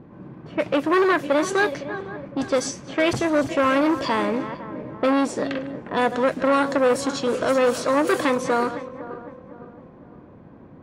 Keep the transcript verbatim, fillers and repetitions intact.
If you want a more finished look, you just trace your whole drawing in pen, then use a, a block eraser to erase all the pencil,